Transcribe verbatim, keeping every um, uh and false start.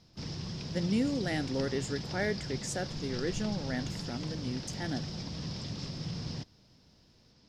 The new landlord is required to accept the original rent from the new tenant.